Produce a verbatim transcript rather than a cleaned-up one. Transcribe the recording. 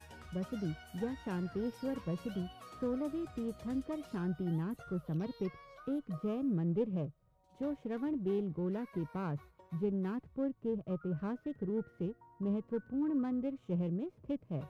बसदी या शांतेश्वर बसदी सोलहवें तीर्थंकर शांतिनाथ को समर्पित एक जैन मंदिर है जो श्रवण बेलगोला के पास जिन्नाथपुर के ऐतिहासिक रूप से महत्वपूर्ण मंदिर शहर में स्थित है।